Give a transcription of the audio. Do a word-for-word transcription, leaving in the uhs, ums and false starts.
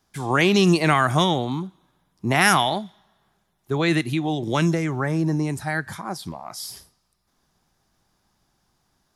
reigning in our home now the way that he will one day reign in the entire cosmos.